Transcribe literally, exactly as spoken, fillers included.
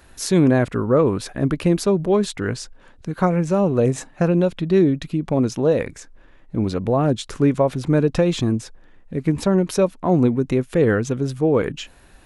soon after rose and became so boisterous that Carrizales had enough to do to keep on his legs, and was obliged to leave off his meditations and concern himself only with the affairs of his voyage.